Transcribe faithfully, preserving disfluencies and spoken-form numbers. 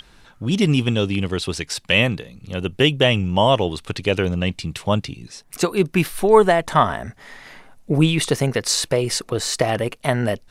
We didn't even know the universe was expanding. You know, the Big Bang model was put together in the nineteen twenties. So if before that time, we used to think that space was static and that